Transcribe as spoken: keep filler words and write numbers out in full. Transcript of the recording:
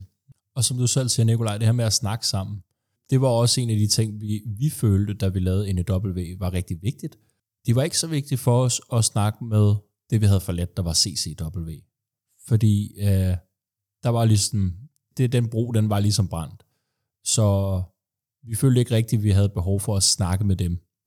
Og som du selv siger, Nikolaj, det her med at snakke sammen, det var også en af de ting, vi, vi følte, da vi lavede N E W, var rigtig vigtigt. Det var ikke så vigtigt for os at snakke med det, vi havde for let, der var C C W. Fordi øh, der var ligesom, det, den bro, den var ligesom brændt. Så vi følte ikke rigtigt, at vi havde behov for at snakke med dem.